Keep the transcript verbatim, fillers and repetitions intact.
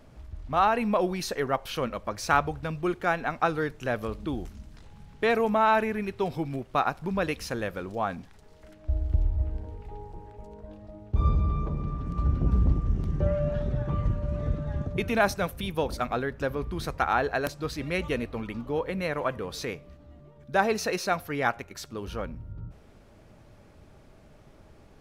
Maaring mauwi sa eruption o pagsabog ng bulkan ang Alert Level two, pero maaari rin itong humupa at bumalik sa Level one. Itinaas ng PHIVOLCS ang Alert Level two sa Taal alas dos trenta nitong Linggo, Enero twelve, dahil sa isang phreatic explosion.